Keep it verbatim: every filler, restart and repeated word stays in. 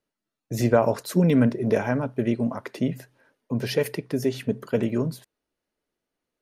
Sie war auch zunehmend in der Heimatbewegung aktiv und beschäftigte sich mit Religionswissenschaft.